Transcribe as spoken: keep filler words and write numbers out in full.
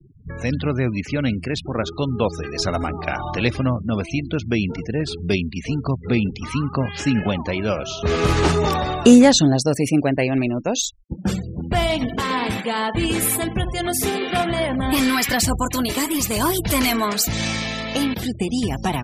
Centro de Audición en Crespo Rascón doce de Salamanca. Teléfono novecientos veintitrés, veinticinco, veinticinco, cincuenta y dos. Y ya son las doce y cincuenta y un minutos. Ven a Gadis, el precio no es un problema. En nuestras oportunidades de hoy tenemos... En Frutería para